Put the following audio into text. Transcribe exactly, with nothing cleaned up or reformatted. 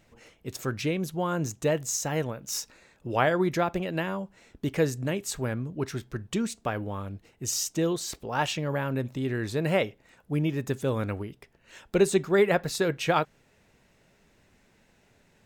It's for James Wan's Dead Silence. Why are we dropping it now? Because Night Swim, which was produced by Wan, is still splashing around in theaters, and hey, we needed to fill in a week. But it's a great episode, chock